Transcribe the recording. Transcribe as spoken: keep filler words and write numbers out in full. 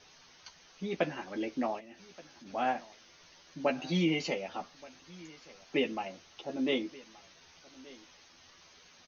ที่ปัญหามันเล็กน้อยนะผมว่าวันที่เฉยๆครับเปลี่ยนใหม่แค่นั้นเอง